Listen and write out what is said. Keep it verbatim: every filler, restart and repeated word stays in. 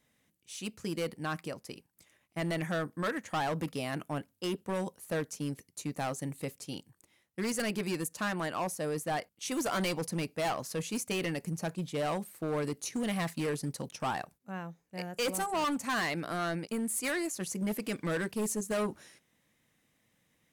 She pleaded not guilty. And then her murder trial began on April thirteenth, two thousand fifteen. The reason I give you this timeline also is that she was unable to make bail. So she stayed in a Kentucky jail for the two and a half years until trial. Wow. Yeah, that's it's a long, a long time. Um, in serious or significant murder cases, though,